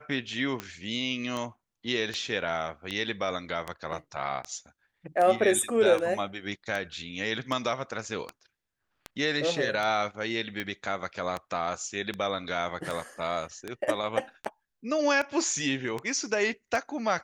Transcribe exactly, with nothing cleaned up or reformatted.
pedia o vinho e ele cheirava, e ele balangava aquela taça, É e uma ele frescura, dava né? uma bibicadinha, e ele mandava trazer outra. E ele Aham. cheirava, e ele bibicava aquela taça, e ele balangava aquela taça. Eu falava, não é possível, isso daí tá com uma